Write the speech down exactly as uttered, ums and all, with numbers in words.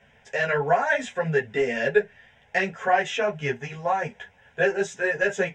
and arise from the dead, and Christ shall give thee light. That's, that's a